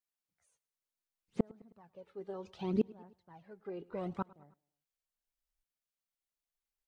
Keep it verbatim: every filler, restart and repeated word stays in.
Fill her bucket with old candy left by her great-grandfather.